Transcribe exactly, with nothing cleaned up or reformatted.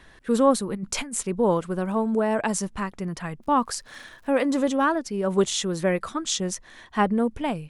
She was also intensely bored with her home where, as if packed in a tight box, her individuality, of which she was very conscious, had no play.